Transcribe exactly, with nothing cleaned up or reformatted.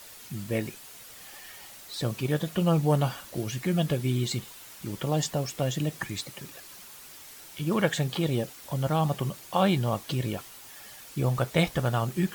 veli. Se on kirjoitettu noin vuonna kuusikymmentäviisi juutalaistaustaisille kristityille. Juudeksen kirje on Raamatun ainoa kirja, jonka tehtävänä on